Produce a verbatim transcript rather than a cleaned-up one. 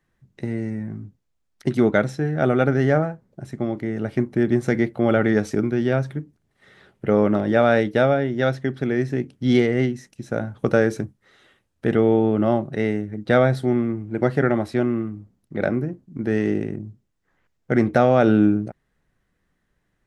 eh, equivocarse al hablar de Java, así como que la gente piensa que es como la abreviación de JavaScript, pero no, Java es Java y JavaScript se le dice J A S, quizás J S, pero no, eh, Java es un lenguaje de programación grande, de, orientado al